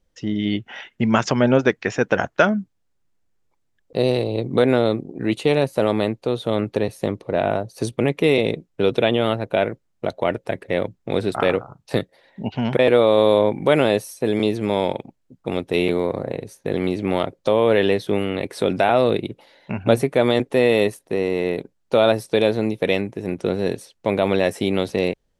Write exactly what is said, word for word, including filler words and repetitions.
Sí, y más o menos de qué se trata. Eh, bueno, Reacher hasta el momento son tres temporadas. Se supone que el otro año van a sacar la cuarta, creo, o eso espero. Ah, ujú, Pero bueno, es el mismo, como te digo, es el mismo actor, él es un ex soldado y ujú, básicamente este, todas las historias son diferentes, entonces pongámosle así, no sé.